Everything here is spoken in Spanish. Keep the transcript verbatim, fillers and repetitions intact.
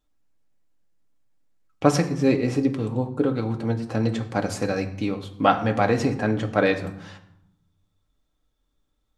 Pasa que ese, ese tipo de juegos creo que justamente están hechos para ser adictivos. Va, me parece que están hechos para eso.